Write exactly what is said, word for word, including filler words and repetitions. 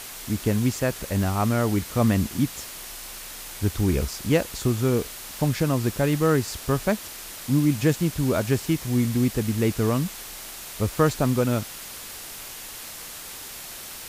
we can reset and a hammer will come and hit the two wheels. Yeah, so the function of the caliper is perfect. We will just need to adjust it, we'll do it a bit later on. But first I'm gonna